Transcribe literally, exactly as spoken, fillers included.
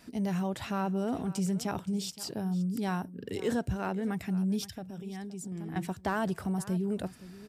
in der Haut habe und die sind ja auch nicht ähm, ja irreparabel, man kann die nicht reparieren, die sind dann einfach da, die kommen aus der Jugend, aus